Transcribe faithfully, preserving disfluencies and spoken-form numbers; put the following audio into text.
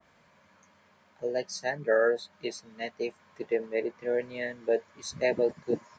Alexander is native to the Mediterranean but is able to